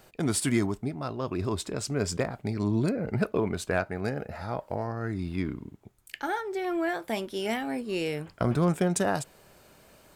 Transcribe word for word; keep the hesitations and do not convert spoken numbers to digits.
In the studio with me, my lovely hostess, Miss Daphne Lynn. Hello, Miss Daphne Lynn. How are you? I'm doing well, thank you. How are you? I'm doing fantastic.